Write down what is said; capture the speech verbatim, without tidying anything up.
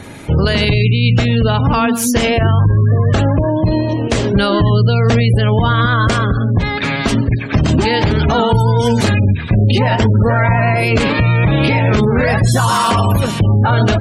Lady, do the hard sell, know the reason why. Getting old, getting gray, getting ripped off under